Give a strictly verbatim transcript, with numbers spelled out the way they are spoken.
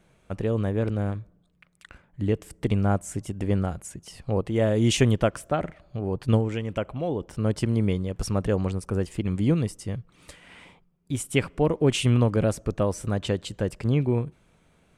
смотрел, наверное, лет в тринадцать-двенадцать. Вот, я еще не так стар, вот, но уже не так молод, но тем не менее, посмотрел, можно сказать, фильм в юности. И с тех пор очень много раз пытался начать читать книгу.